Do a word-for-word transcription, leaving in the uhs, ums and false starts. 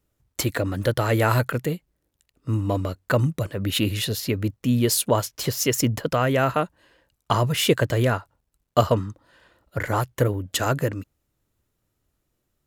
अधिकमन्दतायाः कृते मम कम्पनविशेषस्य वित्तीयस्वास्थ्यस्य सिद्धतायाः आवश्यकतया अहं रात्रौ जागर्मि।